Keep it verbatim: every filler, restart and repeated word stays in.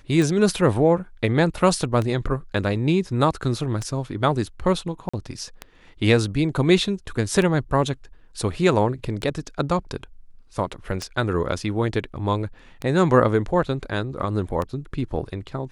He is Minister of War, a man trusted by the Emperor, and I need not concern myself about his personal qualities. He has been commissioned to consider my project, so he alone can get it adopted, thought Prince Andrew as he waited among a number of important and unimportant people in Chaldea.